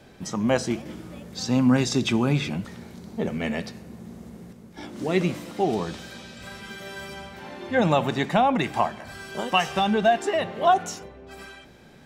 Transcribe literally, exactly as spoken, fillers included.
It's a messy... Same race situation? Wait a minute. Whitey Ford. You're in love with your comedy partner. What? By thunder, that's it. What?